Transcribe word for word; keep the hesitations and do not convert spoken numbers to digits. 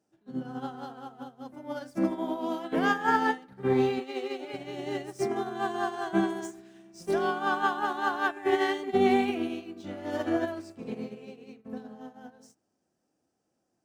Love was born at Christmas, star and angels gave the